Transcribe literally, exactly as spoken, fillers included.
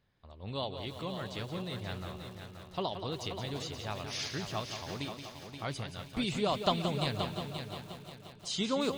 龙哥，我一哥们儿结婚那天呢，他老婆的姐妹就写下了十条条例，而且呢必须要当众念叨。其中有